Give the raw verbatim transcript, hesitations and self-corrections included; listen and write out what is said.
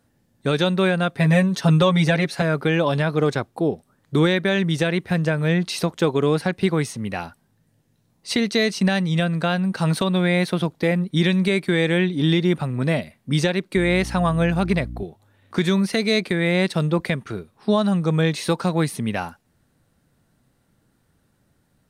여전도연합회는 전도 미자립 사역을 언약으로 잡고 노예별 미자립 현장을 지속적으로 살피고 있습니다. 실제 지난 이 년간 강서노회에 소속된 칠십 개 교회를 일일이 방문해 미자립 교회의 상황을 확인했고 그중 세 개 교회의 전도 캠프, 후원 헌금을 지속하고 있습니다.